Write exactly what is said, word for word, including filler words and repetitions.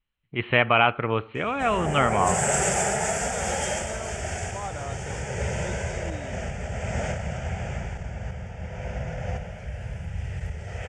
Isso é barato pra você ou é o normal?